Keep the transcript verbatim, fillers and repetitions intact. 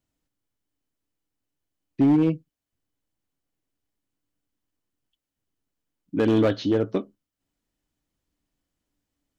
Sí, del bachillerato.